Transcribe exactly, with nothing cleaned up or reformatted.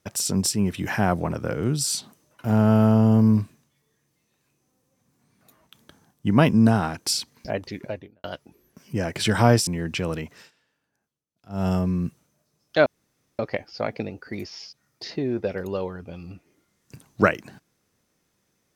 and seeing if you have one of those. Um, you might not. I do. I do not. Yeah, because you're highest in your agility. Um. Oh, okay. So I can increase two that are lower than. Right.